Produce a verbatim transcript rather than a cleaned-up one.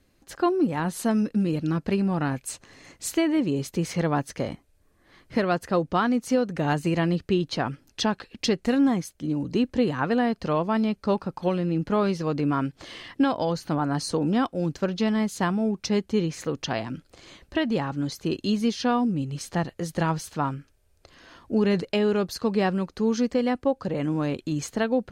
Ja sam Mirna Primorac. Slijede vijesti iz Hrvatske. Hrvatska u panici od gaziranih pića. Čak četrnaest ljudi prijavila je trovanje Coca-Colinim proizvodima, no osnovana sumnja utvrđena je samo u četiri slučaja. Pred javnost je izišao ministar zdravstva. Ured Europskog javnog tužitelja pokrenuo je istragu